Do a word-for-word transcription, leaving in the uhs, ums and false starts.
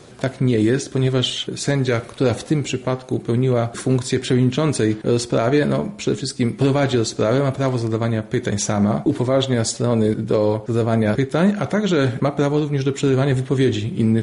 Tak nie jest, ponieważ sędzia, która w tym przypadku pełniła funkcję przewodniczącej rozprawie, no przede wszystkim prowadzi rozprawę, ma prawo zadawania pytań sama, upoważnia strony do zadawania pytań, a także ma prawo również do przerywania wypowiedzi innych